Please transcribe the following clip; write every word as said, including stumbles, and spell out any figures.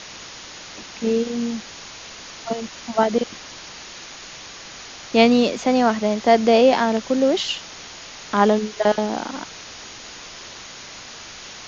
اوكي. طيب وبعدين؟ يعني ثانية واحدة، يعني تلات دقايق على كل وش على ال